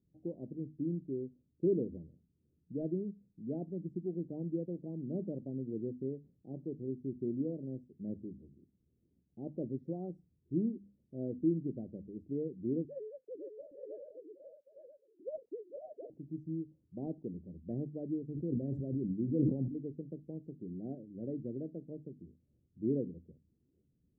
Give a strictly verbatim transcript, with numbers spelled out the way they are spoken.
को अपनी टीम के फेल हो जाना, यानी या आपने किसी को कोई काम दिया तो वो काम न कर पाने की वजह से आपको थोड़ी सी फेलियरनेस महसूस होगी। आपका विश्वास ही टीम की ताकत है, इसलिए धीरज किसी बात को लेकर बहसबाजी हो सकती है, बहसबाजी लीगल कॉम्प्लिकेशन तक पहुंच सकती है, लड़ाई झगड़ा तक पहुंच सकती है। धीरज रखें।